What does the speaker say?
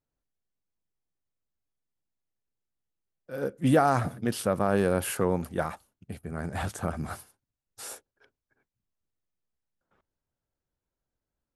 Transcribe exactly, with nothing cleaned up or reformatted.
Äh, ja, mittlerweile schon. Ja, ich bin ein älterer Mann.